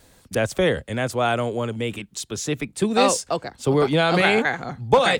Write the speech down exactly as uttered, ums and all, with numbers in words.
That's fair. And that's why I don't want to make it specific to this. Oh, okay. So, we're, okay. you know what okay. I mean? Okay. But okay.